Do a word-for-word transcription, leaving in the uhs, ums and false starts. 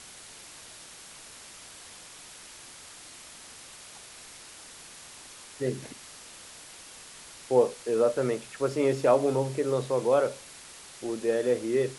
Sim. Pô, exatamente. Tipo assim, esse álbum novo que ele lançou agora, o D L R E,